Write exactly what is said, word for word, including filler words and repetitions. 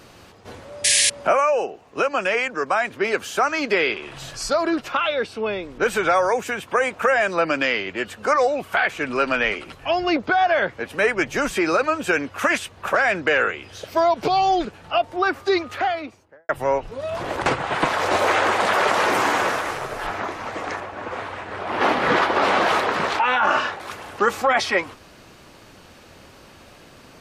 Hello! Lemonade reminds me of sunny days. So do tire swings. This is our Ocean Spray Cran Lemonade. It's good old-fashioned lemonade. Only better! It's made with juicy lemons and crisp cranberries. For a bold, uplifting taste. Careful. Ah! Refreshing.